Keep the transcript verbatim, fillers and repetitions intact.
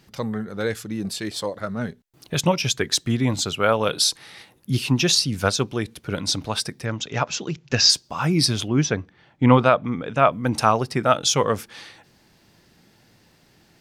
turn around to the referee and say, sort him out. It's not just experience as well, it's you can just see visibly, to put it in simplistic terms, he absolutely despises losing. You know, that that mentality, that sort of